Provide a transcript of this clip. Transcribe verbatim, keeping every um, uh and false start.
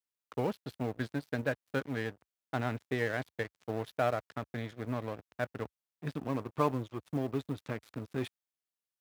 course for small business, and that's certainly a, an unfair aspect for startup companies with not a lot of capital. Isn't one of the problems with small business tax concessions